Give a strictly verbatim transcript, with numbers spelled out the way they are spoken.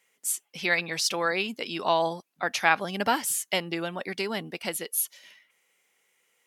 hearing your story that you all are traveling in a bus and doing what you're doing, because it's